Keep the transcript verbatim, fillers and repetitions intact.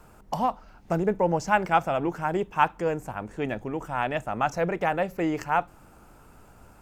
อ๋อตอนนี้เป็นโปรโมชั่นครับสำหรับลูกค้าที่พักเกินสามคืนอย่างคุณลูกค้าเนี่ยสามารถใช้บริการได้ฟรีครับ